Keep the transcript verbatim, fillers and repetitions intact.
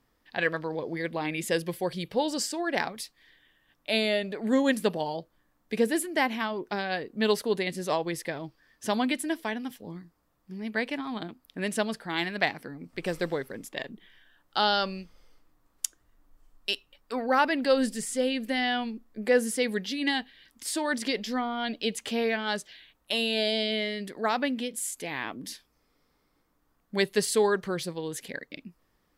I don't remember what weird line he says before he pulls a sword out and ruins the ball. Because isn't that how uh, middle school dances always go? Someone gets in a fight on the floor and they break it all up. And then someone's crying in the bathroom because their boyfriend's dead. Um, it, Robin goes to save them, goes to save Regina. Swords get drawn. It's chaos. And Robin gets stabbed with the sword Percival is carrying.